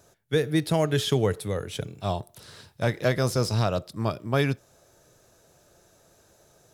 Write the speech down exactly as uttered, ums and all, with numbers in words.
Vi, vi tar the short version. Ja, jag, jag kan säga så här att ma- majoriteten